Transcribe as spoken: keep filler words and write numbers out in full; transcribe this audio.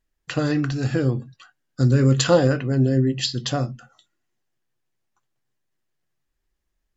climbed the hill, and they were tired when they reached the tub.